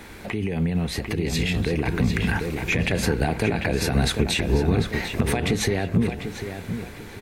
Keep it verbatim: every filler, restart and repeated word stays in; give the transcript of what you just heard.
aprilie o mie nouă sute treizeci și doi la Câmpina. Și această dată la care s-a născut și Google mă face să-i admir.